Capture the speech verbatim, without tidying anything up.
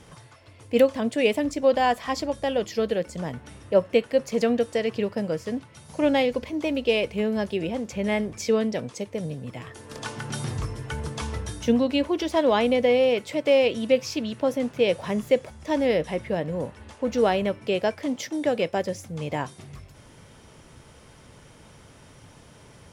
비록 당초 예상치보다 사십억 달러 줄어들었지만 역대급 재정 적자를 기록한 것은 코로나십구 팬데믹에 대응하기 위한 재난 지원 정책 때문입니다. 중국이 호주산 와인에 대해 최대 이백십이 퍼센트의 관세 폭탄을 발표한 후 호주 와인 업계가 큰 충격에 빠졌습니다.